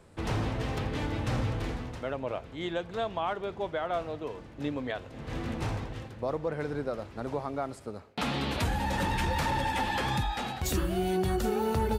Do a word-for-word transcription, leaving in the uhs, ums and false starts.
Madam ಅವರ ಈ ಲಗ್ನ ಮಾಡಬೇಕೋ ಬೇಡ ಅನ್ನೋದು ನಿಮ್ಮ ಮ್ಯಾಲ. ಬರೋಬ್ಬರ್ ಹೇಳಿದ್ರಿ ದಾದಾ, ನನಗೂ ಹಂಗ ಅನಿಸ್ತದ.